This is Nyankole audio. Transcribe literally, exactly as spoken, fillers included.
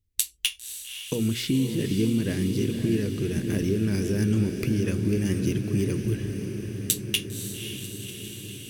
Omushaija ari omu rangi erikwiragura ariyo nazaana omupiira gw'erangi erikwiragura.